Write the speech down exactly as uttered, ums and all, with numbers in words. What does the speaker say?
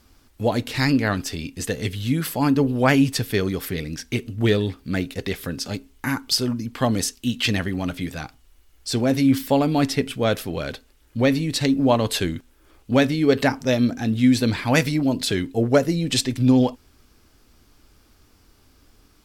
What I can guarantee is that if you find a way to feel your feelings, it will make a difference. I absolutely promise each and every one of you that. So whether you follow my tips word for word, whether you take one or two, whether you adapt them and use them however you want to, or whether you just ignore